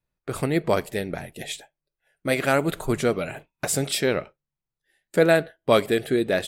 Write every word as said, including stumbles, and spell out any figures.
به خونه باگدن برگشتن. مگه قرار بود کجا برن؟ اصلا چرا؟ فعلا باگدن توی دست